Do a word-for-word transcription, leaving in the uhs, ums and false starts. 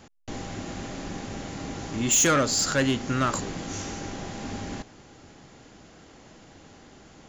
Еще раз сходить нахуй.